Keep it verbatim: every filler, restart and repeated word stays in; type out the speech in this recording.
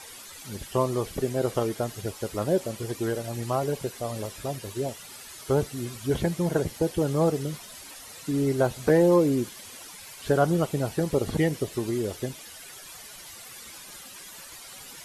son los primeros habitantes de este planeta. Antes de que hubieran animales estaban las plantas ya. Entonces yo siento un respeto enorme y las veo y será mi imaginación, pero siento su vida, siento,